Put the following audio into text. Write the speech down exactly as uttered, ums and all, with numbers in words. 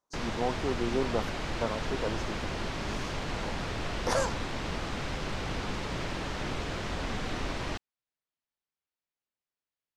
Sibonke Odoyo va faire un truc avec ce truc.